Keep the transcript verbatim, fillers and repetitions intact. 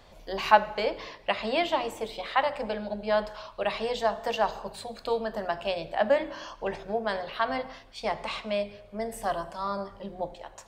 الحبة رح يرجع يصير في حركة بالمبيض ورح يرجع ترجع خصوبته مثل ما كانت قبل، والحبوب من الحمل فيها تحمي من سرطان المبيض.